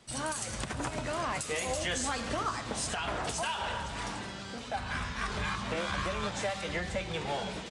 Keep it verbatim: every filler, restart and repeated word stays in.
God. Oh my God. Okay, oh just my God. Stop. Stop it. Okay, I'm getting the check and you're taking him home.